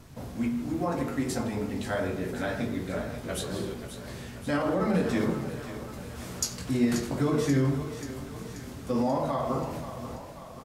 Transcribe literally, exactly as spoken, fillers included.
We, we wanted to create something entirely different. I think we've done it. Absolutely. Now, what I'm going to do is go to the long copper